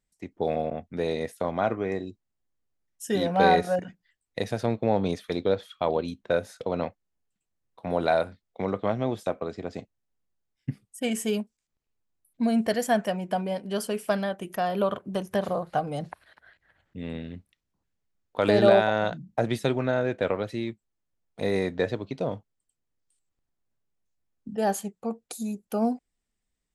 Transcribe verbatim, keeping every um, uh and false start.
tipo de estado Marvel. Sí, Y de pues Marvel. esas son como mis películas favoritas, o bueno, como la, como lo que más me gusta, por decirlo así. Sí, sí, muy interesante a mí también. Yo soy fanática del, hor- del terror también, Mm, ¿Cuál es pero la... ¿Has visto alguna de terror así eh, de hace poquito? de hace poquito.